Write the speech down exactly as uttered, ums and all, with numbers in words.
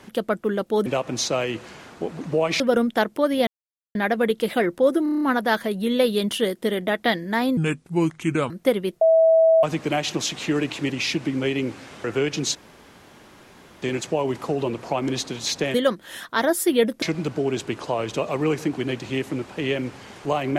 வைக்கப்பட்டுள்ள போது வரும் தற்போதைய நடவடிக்கைகள் போதுமானதாக இல்லை என்று திரு டட்டன் நைன் நெட்வொர்க்கிடம் தெரிவித்தார். I think the National Security Committee should be meeting of urgency. And it's why we've called on the Prime Minister to stand. Shouldn't the borders be closed? I really think we need to hear from the P M laying